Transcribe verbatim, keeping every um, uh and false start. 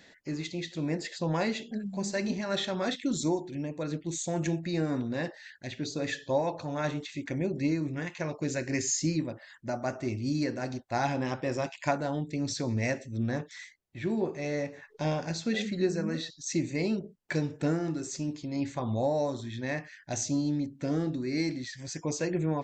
existem instrumentos que são mais, Uhum. conseguem relaxar mais que os outros, né? Por exemplo, o som de um piano, né? As pessoas tocam lá, a gente fica, meu Deus, não é aquela coisa agressiva da bateria, da guitarra, né? Apesar que cada um tem o seu método, né? Ju, é, a- as suas filhas, Uhum. elas se veem cantando assim, que nem famosos, né? Assim, imitando eles. Você consegue ver uma